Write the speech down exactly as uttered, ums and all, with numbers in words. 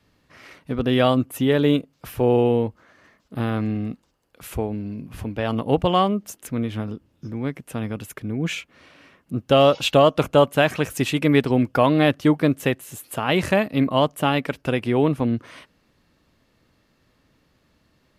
Über den Jan Zieli von, ähm, vom, vom Berner Oberland. Jetzt muss ich schnell schauen, jetzt habe ich gerade das Genusch. Und da steht doch tatsächlich, es ist irgendwie darum gegangen, die Jugend setzt ein Zeichen im Anzeiger, die Region vom